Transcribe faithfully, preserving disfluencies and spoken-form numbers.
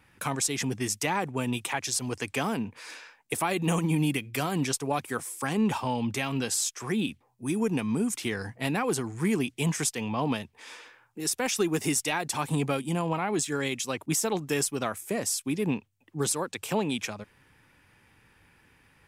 conversation with his dad when he catches him with a gun. If I had known you need a gun just to walk your friend home down the street, we wouldn't have moved here. And that was a really interesting moment, especially with his dad talking about, you know, when I was your age, like, we settled this with our fists. We didn't resort to killing each other.